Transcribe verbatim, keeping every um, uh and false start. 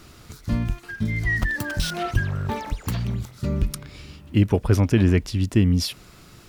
Et pour présenter les activités et missions